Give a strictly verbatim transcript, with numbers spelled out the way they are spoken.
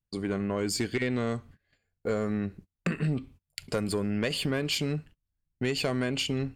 so wieder eine neue Sirene, ähm, dann so ein Mech-Menschen, Mecha-Menschen,